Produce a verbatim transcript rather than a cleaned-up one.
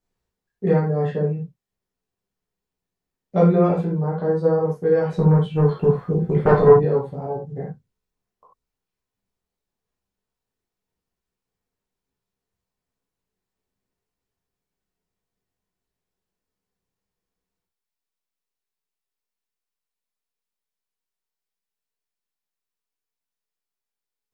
يعني عشان قبل ما أقفل معاك عايز أعرف إيه أحسن ماتش شفته في في الفترة دي أو في حياتك يعني.